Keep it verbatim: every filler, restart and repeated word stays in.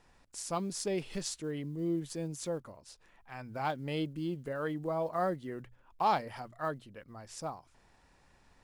Some say history moves in circles, and that may be very well argued. I have argued it myself.